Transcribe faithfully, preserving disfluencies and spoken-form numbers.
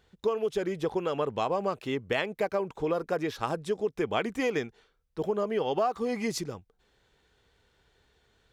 কর্মচারী যখন আমার বাবা মাকে ব্যাঙ্ক অ্যাকাউন্ট খোলার কাজে সাহায্য করতে বাড়িতে এলেন, তখন আমি অবাক হয়ে গিয়েছিলাম।